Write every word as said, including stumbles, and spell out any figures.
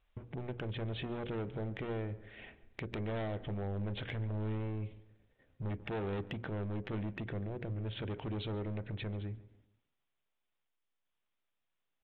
una canción así de reggaetón que, que tenga como un mensaje muy muy poético, muy político, ¿no? También estaría curioso ver una canción así.